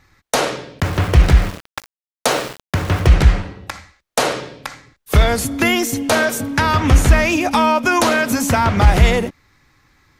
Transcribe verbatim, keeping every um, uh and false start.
First things first, I'ma say all the words inside my head.